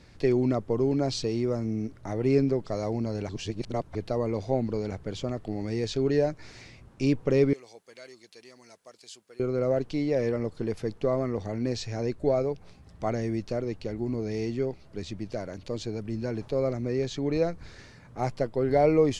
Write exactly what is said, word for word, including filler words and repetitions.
Una por una se iban abriendo cada una de las luces que estaban en los hombros de las personas como medida de seguridad, y previo los operarios que teníamos en la parte superior de la barquilla eran los que le efectuaban los arneses adecuados para evitar de que alguno de ellos precipitara. Entonces de brindarle todas las medidas de seguridad hasta colgarlo y